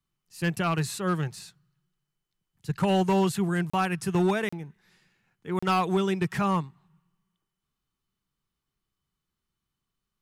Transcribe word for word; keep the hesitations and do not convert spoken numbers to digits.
sent out his servants to call those who were invited to the wedding, and they were not willing to come.